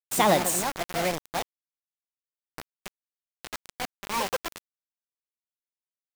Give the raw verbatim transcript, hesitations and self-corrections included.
Salads.